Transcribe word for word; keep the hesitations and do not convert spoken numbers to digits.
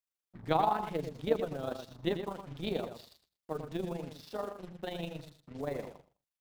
God has given us different gifts for doing certain things well.